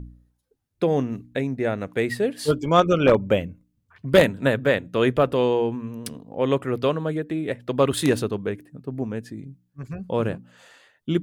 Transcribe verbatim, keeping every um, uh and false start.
των Indiana Pacers. Προτιμά τον λέω Ben. Ben, ναι, Ben. Το είπα το ολόκληρο το όνομα γιατί ε, τον παρουσίασα τον παίκτη. Να το πούμε έτσι. Mm-hmm. Ωραία.